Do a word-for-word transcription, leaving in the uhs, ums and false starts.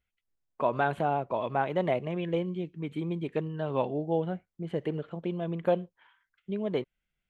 có mạng xã có mạng internet này mình lên, chỉ mình chỉ mình chỉ cần gõ Google thôi mình sẽ tìm được thông tin mà mình cần. Nhưng mà để